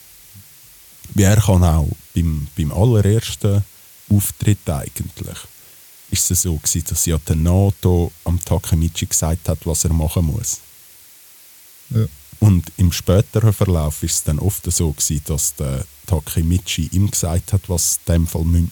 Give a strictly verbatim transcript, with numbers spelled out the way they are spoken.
wie er kann auch beim, beim allerersten Auftritt eigentlich, ist es so gewesen, dass ja der Nato am Takemichi gesagt hat, was er machen muss. Ja. Und im späteren Verlauf ist es dann oft so gewesen, dass der Takemichi ihm gesagt hat, was in dem Fall